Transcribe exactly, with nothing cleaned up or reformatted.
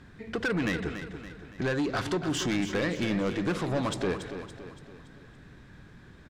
το Terminator. Δηλαδή αυτό που σου είπε είναι ότι δεν φοβόμαστε